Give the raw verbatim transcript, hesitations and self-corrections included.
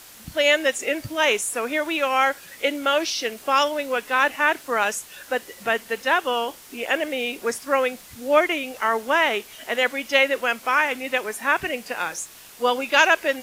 plan that's in place. So here we are in motion, following what God had for us, but but the devil, the enemy, was throwing thwarting our way, and every day that went by, I knew that was happening to us. Well, we got up in,